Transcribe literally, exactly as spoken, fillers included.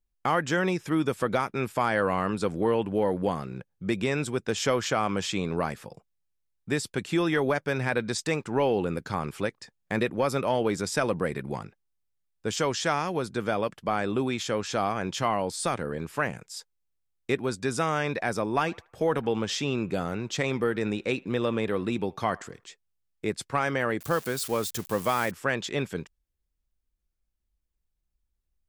Our journey through the forgotten firearms of World War One begins with the Shosha machine rifle. This peculiar weapon had a distinct role in the conflict, and it wasn't always a celebrated one. The Shosha was developed by Louis Shosha and Charles Sutter in France. It was designed as a light, portable machine gun chambered in the eight millimeter Liebel cartridge. Its primary purpose was to provide French infantry